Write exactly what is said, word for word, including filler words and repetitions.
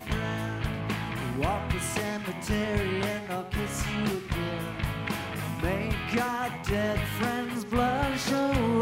Walk the cemetery and I'll kiss you again. Make our dead friends blush away.